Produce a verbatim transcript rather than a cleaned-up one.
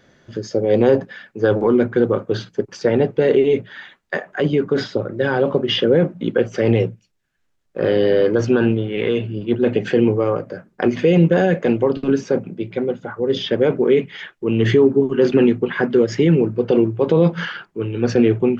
في السبعينات زي ما بقول لك كده بقى قصة. في التسعينات بقى إيه، أي قصة لها علاقة بالشباب يبقى تسعينات. آه لازم ايه يجيب لك الفيلم بقى وقتها. ألفين بقى كان برضه لسه بيكمل في حوار الشباب وايه، وان في وجوه لازم يكون حد وسيم والبطل والبطله، وان مثلا يكون